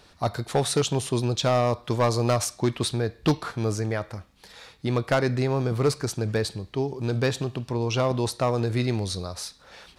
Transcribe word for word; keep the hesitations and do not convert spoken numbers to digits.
А какво всъщност означава това за нас, които сме тук на земята? И макар и да имаме връзка с небесното, небесното продължава да остава невидимо за нас.